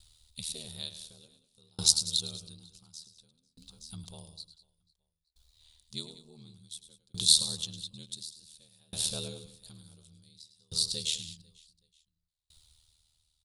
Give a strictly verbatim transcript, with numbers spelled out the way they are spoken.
A fair-haired fellow, the last observed in a placid tone, and paused. The old woman who spoke to the sergeant noticed the fair-haired fellow coming out of a Maze Hill station.